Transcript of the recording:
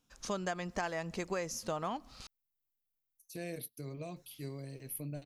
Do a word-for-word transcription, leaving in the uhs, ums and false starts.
Fondamentale anche questo, no? Certo, l'occhio è fondamentale